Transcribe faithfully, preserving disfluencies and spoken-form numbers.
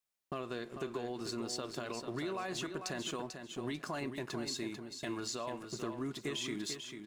One of the, the gold is in the subtitle. Realize your potential, reclaim intimacy, and resolve the root issues